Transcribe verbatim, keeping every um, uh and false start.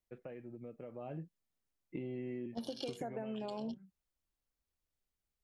ter saído do meu trabalho e Não fiquei consegui uma sabendo, não. vaga.